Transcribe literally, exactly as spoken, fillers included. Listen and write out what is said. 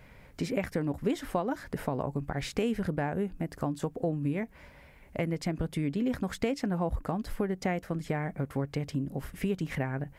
Het is echter nog wisselvallig. Er vallen ook een paar stevige buien met kans op onweer. En de temperatuur die ligt nog steeds aan de hoge kant voor de tijd van het jaar. Het wordt dertien of veertien graden.